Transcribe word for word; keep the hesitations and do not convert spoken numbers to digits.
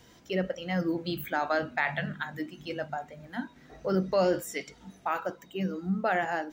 கீழே பார்த்தீங்கன்னா Ruby flower pattern, அதுக்கு கீழே பார்த்தீங்கன்னா ஒரு பேர்ல் செட். பார்க்கறதுக்கே ரொம்ப அழகாக இருக்குது.